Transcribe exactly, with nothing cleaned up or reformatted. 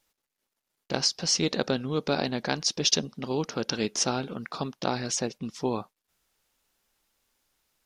Das passiert aber nur bei einer ganz bestimmten Rotordrehzahl und kommt daher selten vor.